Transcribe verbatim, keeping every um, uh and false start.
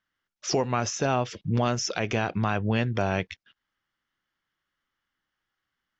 for myself once I got my wind back.